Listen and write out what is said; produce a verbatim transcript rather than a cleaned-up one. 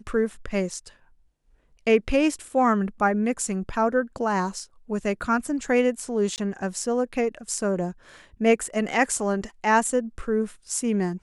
proof paste. A paste formed by mixing powdered glass with a concentrated solution of silicate of soda makes an excellent acid-proof cement.